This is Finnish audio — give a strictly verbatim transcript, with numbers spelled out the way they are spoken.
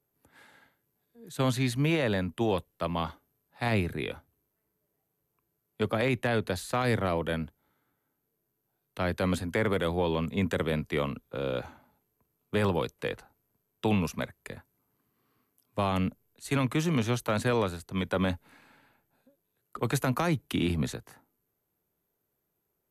Se on siis mielen tuottama häiriö, joka ei täytä sairauden tai tämmöisen terveydenhuollon intervention ö, velvoitteita, tunnusmerkkejä, vaan siinä on kysymys jostain sellaisesta, mitä me oikeastaan kaikki ihmiset